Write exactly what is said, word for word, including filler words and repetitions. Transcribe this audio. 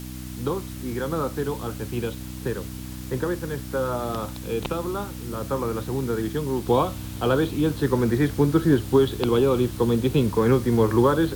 dos y Granada cero, Algeciras cero. Encabezan esta eh, tabla, la tabla de la segunda división, Grupo A, Alavés y Elche con veintiséis puntos y después el Valladolid con veinticinco. En últimos lugares